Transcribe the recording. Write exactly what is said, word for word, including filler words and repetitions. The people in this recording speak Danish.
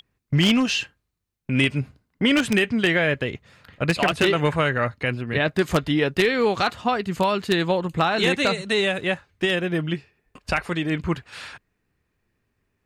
minus nitten. Minus nitten ligger jeg i dag. Og det skal Nå, jeg fortælle det... dig, hvorfor jeg gør, ganske mere. Ja, det er fordi, at det er jo ret højt i forhold til, hvor du plejer at ja, ligge det, der. Det er, ja, det er det nemlig. Tak for dit input.